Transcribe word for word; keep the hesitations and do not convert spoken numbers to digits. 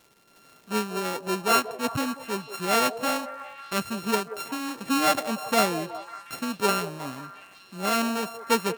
We, will, we walked with him through Jericho, where he healed, two, healed and saved two blind men. One was physically